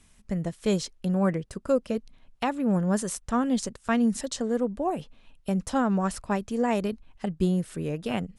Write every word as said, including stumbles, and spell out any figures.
opened the fish in order to cook it, everyone was astonished at finding such a little boy, and Tom was quite delighted at being free again.